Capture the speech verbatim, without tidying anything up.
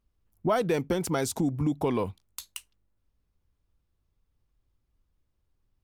Why dem paint my school blue color?